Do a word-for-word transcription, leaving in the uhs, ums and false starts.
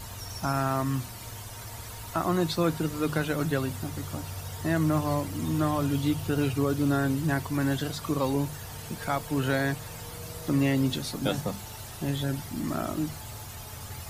A, a on je človek, ktorý to dokáže oddeliť napríklad. Je mnoho, mnoho ľudí, ktorí už dôjdu na nejakú manažerskú rolu, chápu, že to nie je nič osobné. Jasne. Je, že